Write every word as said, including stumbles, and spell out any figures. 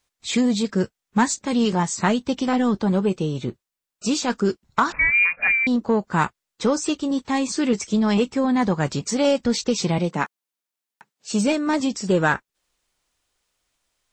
習熟、マスタリーが最適だろうと述べている。磁石、アッイン効果、潮汐に対する月の影響などが実例として知られた。自然魔術では、